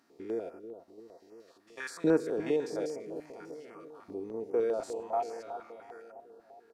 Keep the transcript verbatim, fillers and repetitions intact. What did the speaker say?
Es una experiencia significativa de un pedazo más